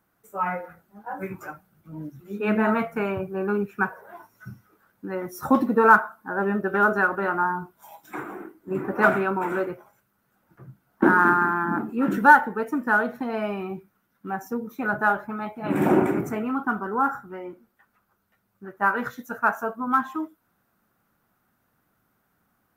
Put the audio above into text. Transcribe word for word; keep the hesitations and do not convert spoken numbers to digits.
שיהיה באמת לעילוי נשמה. זה זכות גדולה, הרבי מדבר על זה הרבה, על להתפטר ביום ההולדת. י' שבט הוא בעצם תאריך מהסוג של התאריכים מציינים אותם בלוח, וזה תאריך שצריך לעשות בו משהו.